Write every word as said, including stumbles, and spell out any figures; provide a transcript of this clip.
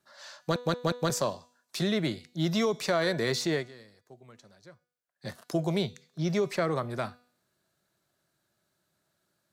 먼저 빌립이 이디오피아의 내시에게 복음을 전하죠. 네, 복음이 이디오피아로 갑니다.